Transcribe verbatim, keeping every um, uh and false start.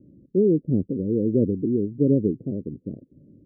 or conqueror, or whatever, you know, whatever he called himself.